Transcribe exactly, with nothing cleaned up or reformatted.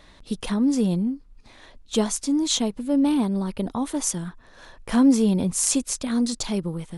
He comes in, just in the shape of a man like an officer, comes in and sits down to table with